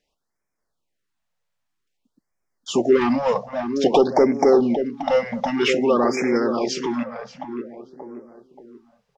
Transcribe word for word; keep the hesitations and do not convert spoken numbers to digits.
Chocolat noir, c'est comme, comme, comme, comme, comme les chocolats naturels, là, c'est comme,